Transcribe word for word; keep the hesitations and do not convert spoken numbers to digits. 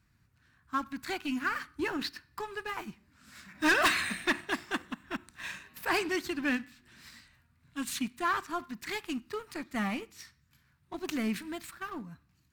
Had betrekking, ha? Joost, kom erbij. Fijn dat je er bent. Het citaat had betrekking toentertijd op het leven met vrouwen.